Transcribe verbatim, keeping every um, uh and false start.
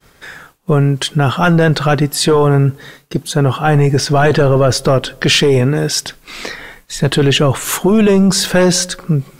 Und nach anderen Traditionen gibt es ja noch einiges weitere, was dort geschehen ist. Es ist natürlich auch Frühlingsfest.